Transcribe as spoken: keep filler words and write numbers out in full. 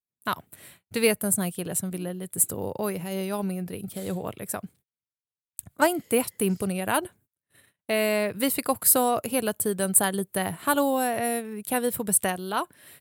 Ja, du vet en sån här kille som ville lite stå, oj, här gör jag min drink, hej och hår liksom. Var inte jätteimponerad. Eh, vi fick också hela tiden så här lite, hallå, eh, kan vi få beställa?